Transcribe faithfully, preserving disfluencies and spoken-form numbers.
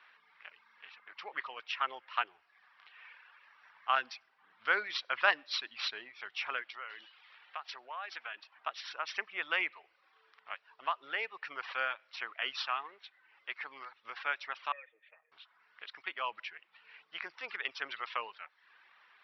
Okay? It's what we call a channel panel. And those events that you see, so cello drone, that's a WISE event. That's, that's simply a label. Right? And that label can refer to a sound. It can re refer to a thousand sounds. It's completely arbitrary. You can think of it in terms of a folder.